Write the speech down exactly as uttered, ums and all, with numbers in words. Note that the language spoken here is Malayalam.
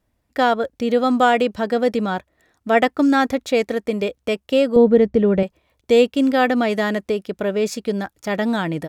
കാവ് തിരുവമ്പാടി ഭഗവതിമാർ വടക്കുംനാഥക്ഷേത്രത്തിന്റെ തെക്കേ ഗോപുരത്തിലൂടെ തേക്കിൻകാട് മൈതാനത്തേക്ക് പ്രവേശിക്കുന്ന ചടങ്ങാണിത്